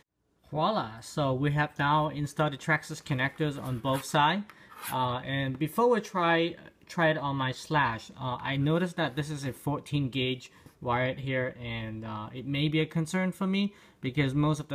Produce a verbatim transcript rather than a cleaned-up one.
Voila, so we have now installed the Traxxas connectors on both sides. Uh, and before we try try it on my Slash, uh, I noticed that this is a fourteen gauge wired here, and uh, it may be a concern for me because most of the